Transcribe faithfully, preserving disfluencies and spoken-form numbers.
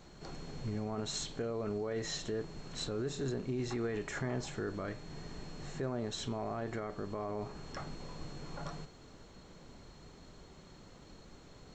You don't want to spill and waste it. So this is an easy way to transfer by filling a small eyedropper bottle